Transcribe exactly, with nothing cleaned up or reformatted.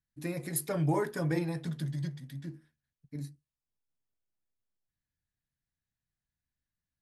Tem aqueles tambor também, né? Tuc, tuc, tuc, tuc, tuc, tuc. Aqueles-